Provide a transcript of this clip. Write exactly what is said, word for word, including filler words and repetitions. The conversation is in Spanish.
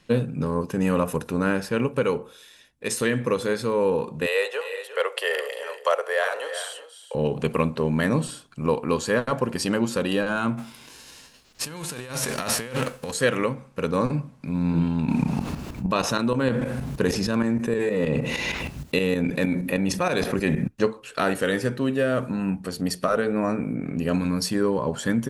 Eh, No he tenido la fortuna de hacerlo, pero estoy en proceso de ello. Espero que en un par de años o de pronto menos lo, lo sea, porque sí me gustaría, sí me gustaría hacer, hacer- o serlo, perdón, mm, basándome precisamente en, en- en mis padres, porque yo, a diferencia tuya, mm, pues mis padres no han, digamos, no han sido ausentes.